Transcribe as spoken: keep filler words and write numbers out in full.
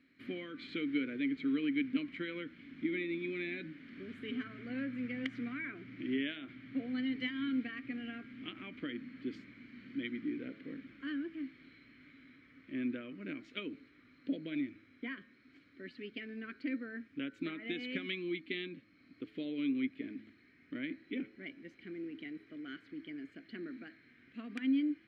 Far, so good. I think it's a really good dump trailer. You have anything you want to add? We'll see how it loads and goes tomorrow. Yeah. Pulling it down, backing it up. I'll probably just maybe do that part. Oh, okay. And uh, what else? Oh, Paul Bunyan. Yeah. First weekend in October. That's not Friday. This coming weekend, the following weekend, right? Yeah. Right, this coming weekend, the last weekend in September. But Paul Bunyan,